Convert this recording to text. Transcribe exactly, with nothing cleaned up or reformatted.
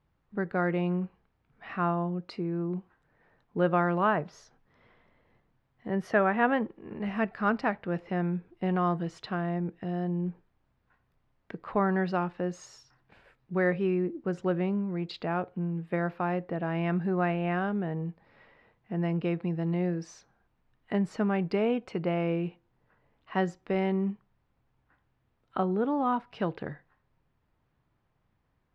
regarding how to live our lives. And so I haven't had contact with him in all this time, and the coroner's office where he was living reached out and verified that I am who I am, and and then gave me the news. And so my day today has been a little off kilter.